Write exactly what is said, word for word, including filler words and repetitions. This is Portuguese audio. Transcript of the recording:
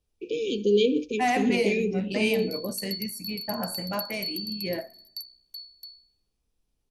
Perdida, lembra que teve É essa mesmo, reserva? Então, lembro. Você disse que estava sem bateria.